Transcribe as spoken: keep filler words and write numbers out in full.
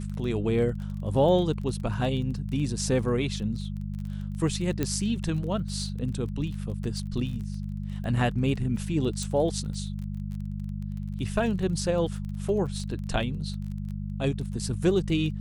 perfectly aware of all that was behind these asseverations, for she had deceived him once into a belief of this please, and had made him feel its falseness. He found himself forced at times, out of the civility